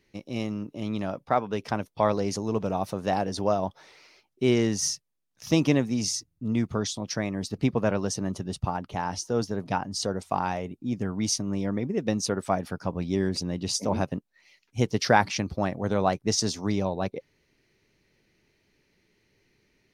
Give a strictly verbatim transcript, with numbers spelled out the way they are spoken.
in, and, you know, it probably kind of parlays a little bit off of that as well, is thinking of these new personal trainers, the people that are listening to this podcast, those that have gotten certified either recently, or maybe they've been certified for a couple of years and they just still mm-hmm. haven't hit the traction point where they're like, this is real. Like,